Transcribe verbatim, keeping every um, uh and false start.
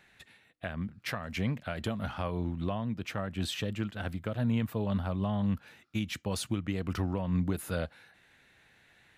um, charging. I don't know how long the charge is scheduled. Have you got any info on how long each bus will be able to run with uh,